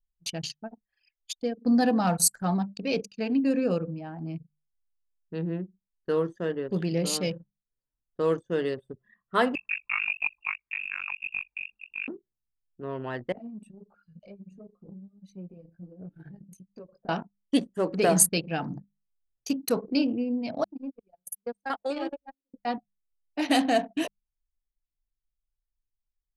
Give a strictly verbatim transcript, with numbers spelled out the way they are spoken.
yaş var. İşte, bunlara maruz kalmak gibi etkilerini görüyorum yani. Hı hı. Doğru Bu söylüyorsun, bile doğru. şey Doğru söylüyorsun. Hangi normalde? En çok en çok, ııı, şeyde yakalıyorum, TikTok'ta, bir de TikTok'ta. Instagram'da. TikTok ne ne ne o nedir ya? Ha, Bir onu ara gerçekten